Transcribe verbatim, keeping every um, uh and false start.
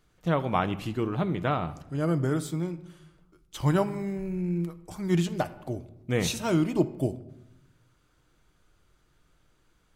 하고 많이 비교를 합니다. 왜냐하면 메르스는 전염 확률이 좀 낮고 네. 치사율이 높고